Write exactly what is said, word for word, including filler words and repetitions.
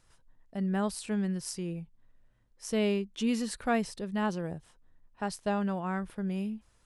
and maelstrom in the sea. Say, Jesus Christ of Nazareth, hast thou no arm for me?